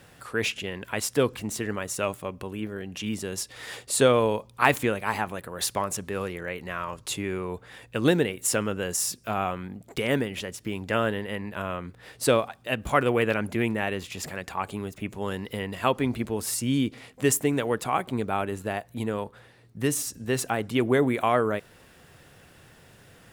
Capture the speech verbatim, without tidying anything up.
Christian. I still consider myself a believer in Jesus. So I feel like I have like a responsibility right now to eliminate some of this um, damage that's being done. And, and um, so and part of the way that I'm doing that is just kind of talking with people and, and helping people see this thing that we're talking about is that, you know, this, this idea where we are right